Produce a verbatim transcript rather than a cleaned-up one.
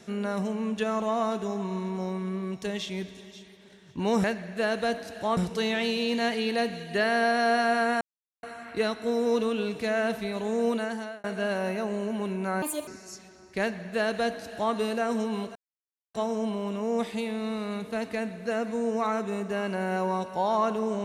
إنهم جراد منتشر مهذبت قطعين إلى الداء يقول الكافرون هذا يوم عسير كذبت قبلهم قوم نوح فكذبوا عبدنا وقالوا